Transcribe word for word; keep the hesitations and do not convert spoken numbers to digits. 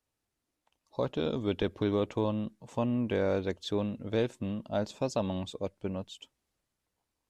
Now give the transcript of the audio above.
Heute wird der Pulverturm von der Sektion Welfen als Versammlungsort benutzt.